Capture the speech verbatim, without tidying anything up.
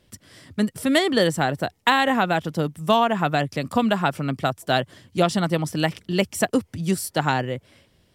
Men för mig blir det så här, är det här värt att ta upp? Var det här verkligen, kom det här från en plats där jag känner att jag måste lä- läxa upp just det här